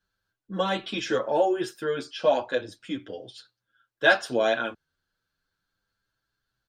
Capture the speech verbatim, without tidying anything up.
My teacher always throws chalk at his pupils. That's why I'm